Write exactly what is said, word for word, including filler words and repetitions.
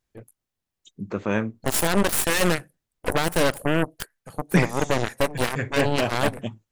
انت فاهم. بس يا عم رسالة، ابعتها لأخوك، أخوك في الغربة محتاج يا عم أي حاجة.